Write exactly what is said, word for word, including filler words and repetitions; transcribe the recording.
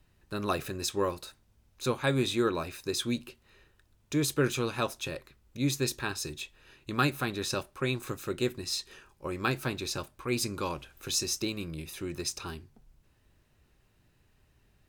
than life in this world. So how is your life this week? Do a spiritual health check. Use this passage. You might find yourself praying for forgiveness, or you might find yourself praising God for sustaining you through this time.